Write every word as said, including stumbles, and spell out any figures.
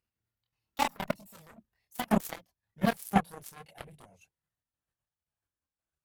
quatre Petite Saison, cinquante-sept, neuf cent trente-cinq à Luttange